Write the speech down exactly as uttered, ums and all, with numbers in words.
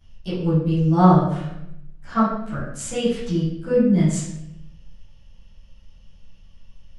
It would be love, comfort, safety, goodness.